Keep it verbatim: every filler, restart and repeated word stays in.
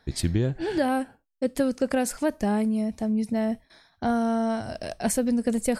тебе. Ну да, это вот как раз хватание, там, не знаю, а, особенно когда тебя